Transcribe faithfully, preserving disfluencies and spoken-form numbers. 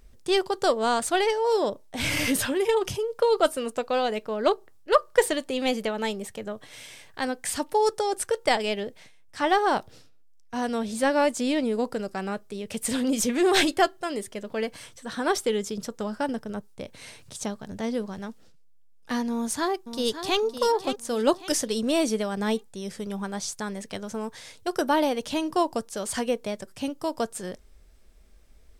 っていうことはそれをそれを肩甲骨のところでこうロック、ロックするってイメージではないんですけど、あのサポートを作ってあげるからあの膝が自由に動くのかなっていう結論に自分は至ったんですけど、これちょっと話してるうちにちょっと分かんなくなってきちゃうかな。大丈夫かな。あのさっき肩甲骨をロックするイメージではないっていう風にお話ししたんですけど、そのよくバレエで肩甲骨を下げてとか肩甲骨